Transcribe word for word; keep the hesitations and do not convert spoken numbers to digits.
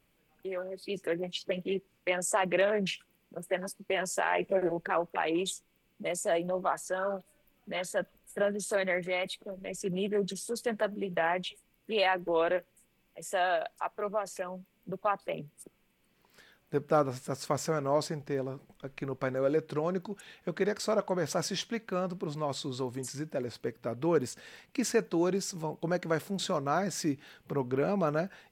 Eu repito, a gente tem que pensar grande, nós temos que pensar e colocar o país nessa inovação, nessa transição energética, nesse nível de sustentabilidade que é agora essa aprovação do Papem. Deputada, a satisfação é nossa em tê-la aqui no painel eletrônico. Eu queria que a senhora começasse explicando para os nossos ouvintes e telespectadores que setores, vão, como é que vai funcionar esse programa, né?